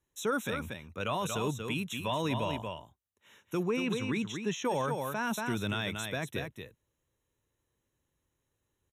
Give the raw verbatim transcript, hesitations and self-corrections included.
surfing, surfing but, also but also beach, beach volleyball. volleyball. The waves, the waves reached, reached the shore, the shore faster, faster than I expected. expected.